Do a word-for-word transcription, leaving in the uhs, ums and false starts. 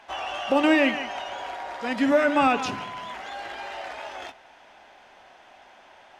Bonne nuit. Thank you very much.